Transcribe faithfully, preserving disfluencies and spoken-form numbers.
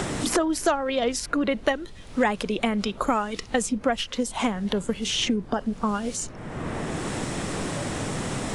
I'm so sorry I scooted them, Raggedy Andy cried as he brushed his hand over his shoe-button eyes.